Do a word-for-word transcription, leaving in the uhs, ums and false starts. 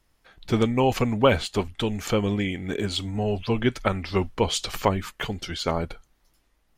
To the north and west of Dunfermline is more rugged and robust Fife countryside.